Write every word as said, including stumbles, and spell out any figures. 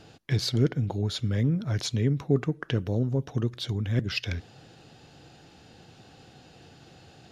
Es wird in großen Mengen als Nebenprodukt der Baumwollproduktion hergestellt.